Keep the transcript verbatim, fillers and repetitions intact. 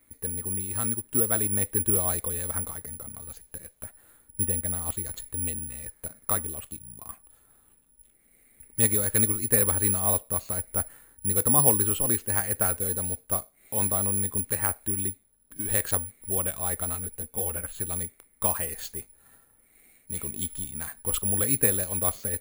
niin, niin ihan niin työvälineiden, työaikojen ja vähän kaiken kannalta sitten, että mitenkä nämä asiat sitten menee, että kaikilla olisi kivaa. Minäkin olen ehkä niin itse vähän siinä aloittaessa, että, niin kuin, että mahdollisuus olisi tehdä etätöitä, mutta on tainnut niin kuin tehdä yli yhdeksän vuoden aikana nyt Codersilla niin kahdesti niin kuin ikinä, koska mulle itselle on taas se,